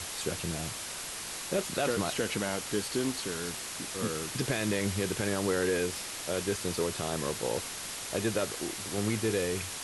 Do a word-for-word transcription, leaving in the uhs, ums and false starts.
stretch them out. That's that's my stretch them out distance or or depending yeah depending on where it is, uh, distance or time or both. I did that when we did a